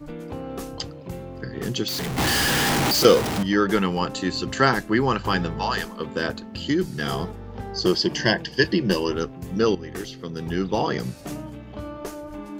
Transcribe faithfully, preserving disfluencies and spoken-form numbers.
Very interesting. So you're going to want to subtract. We want to find the volume of that cube now. So subtract fifty milliliters from the new volume.